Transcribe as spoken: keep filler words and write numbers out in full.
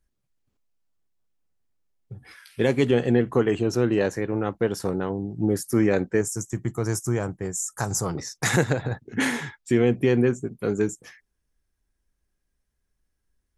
Mira que yo en el colegio solía ser una persona, un, un estudiante, estos típicos estudiantes canzones. ¿Sí me entiendes? Entonces,